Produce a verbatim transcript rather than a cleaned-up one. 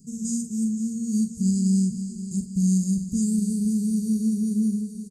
उनकी अता पे